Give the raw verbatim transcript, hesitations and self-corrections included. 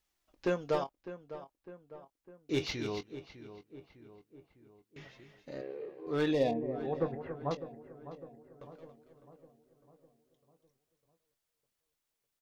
Yaptığımda etiyor, etiyor, etiyor, etiyor. Ee, öyle yani. O da bir çıkmaz.